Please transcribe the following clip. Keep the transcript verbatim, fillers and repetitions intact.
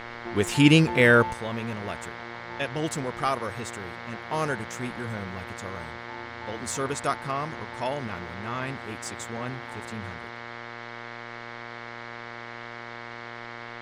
with heating, air, plumbing, and electric. At Bolton, we're proud of our history and honored to treat your home like it's our own. Bolton Service dot com or call nine one nine, eight six one, fifteen hundred.